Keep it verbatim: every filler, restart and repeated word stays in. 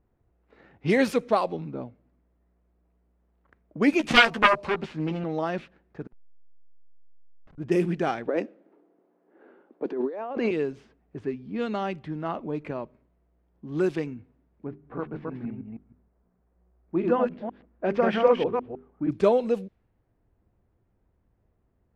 Here's the problem, though. We can talk about purpose and meaning in life to the day we die, right? But the reality is, is that you and I do not wake up living with purpose and meaning. We don't. That's our struggle. We don't live